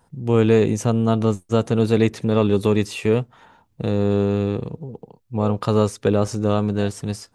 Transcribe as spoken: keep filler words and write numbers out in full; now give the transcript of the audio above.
Böyle insanlar da zaten özel eğitimler alıyor, zor yetişiyor. Ee, Umarım kazasız belasız devam edersiniz.